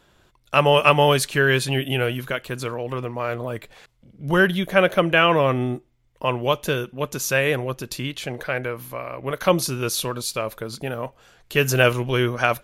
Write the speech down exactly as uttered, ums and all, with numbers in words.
I'm I'm always curious, and you you know you've got kids that are older than mine. Like, where do you kind of come down on on what to what to say and what to teach, and kind of uh, when it comes to this sort of stuff? Because you know kids inevitably have